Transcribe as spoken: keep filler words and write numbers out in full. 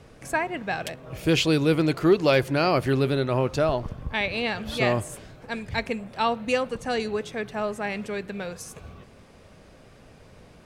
Excited about it. Officially living the crude life now if you're living in a hotel. I am, so. yes. I'm, I can, I'll be able to tell you which hotels I enjoyed the most.